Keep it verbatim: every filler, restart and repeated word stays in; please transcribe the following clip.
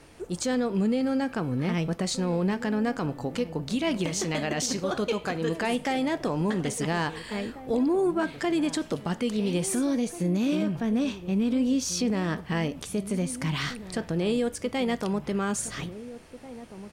一応あの胸の中もね、はい、私のお腹の中もこう結構ギラギラしながら仕事とかに向かいたいなと思うんですが、はい、思うばっかりでちょっとバテ気味です。そうですね、うん、やっぱねエネルギッシュな季節ですから、はい、ちょっとね栄養つけたいなと思ってます。はい。